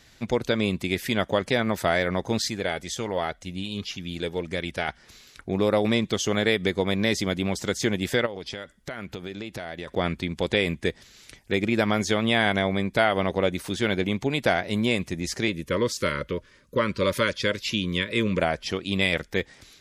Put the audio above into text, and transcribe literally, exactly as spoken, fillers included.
comportamenti che fino a qualche anno fa erano considerati solo atti di incivile volgarità. Un loro aumento suonerebbe come ennesima dimostrazione di ferocia, tanto velleitaria quanto impotente. Le grida manzoniane aumentavano con la diffusione dell'impunità e niente discredita lo Stato quanto la faccia arcigna e un braccio inerte.